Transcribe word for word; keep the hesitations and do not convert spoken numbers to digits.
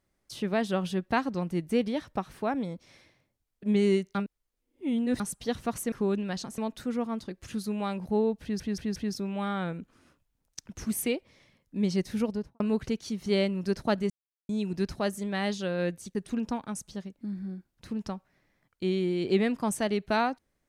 Tu vois, genre, je pars dans des délires parfois, mais, mais une inspire forcément cône, machin. C'est toujours un truc plus ou moins gros, plus, plus, plus, plus ou moins euh, poussé. Mais j'ai toujours deux, trois mots-clés qui viennent, ou deux, trois dessins, ou deux, trois images, euh, tout le temps inspirées. Mm-hmm. Tout le temps. Et, et même quand ça l'est pas,